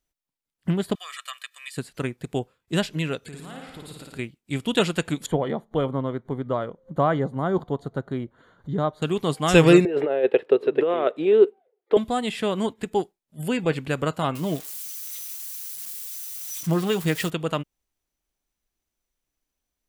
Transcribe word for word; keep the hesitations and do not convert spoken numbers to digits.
І ми з тобою вже там, типу, місяці три, типу, і знаєш, мені вже, ти знаєш, хто це такий? І тут я вже такий, все, я впевнено відповідаю. Так, да, я знаю, хто це такий. Я абсолютно знаю. Це ви вже... не знаєте, хто це такий. Да, і в тому плані, що, ну, типу, вибач, бля, братан, ну, можливо, якщо тебе там